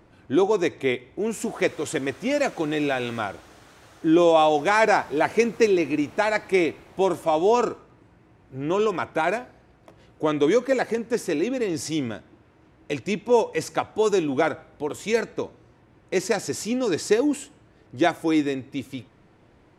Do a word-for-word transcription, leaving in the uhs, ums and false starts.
luego de que un sujeto se metiera con él al mar, lo ahogara, la gente le gritara que por favor no lo matara, cuando vio que la gente se le iba encima, el tipo escapó del lugar. Por cierto, ese asesino de Zeus ya fue identificado.